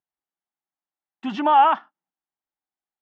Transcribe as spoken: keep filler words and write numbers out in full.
뜨지 마.